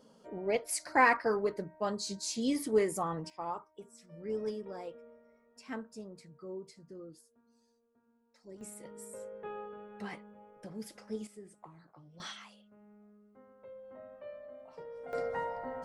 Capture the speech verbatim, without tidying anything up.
Ritz cracker with a bunch of Cheez Whiz on top. It's really like tempting to go to those places, but those places are a lie.